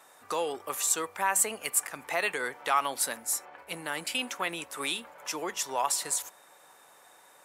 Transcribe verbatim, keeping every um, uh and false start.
goal of surpassing its competitor Donaldson's. In nineteen twenty-three, George lost his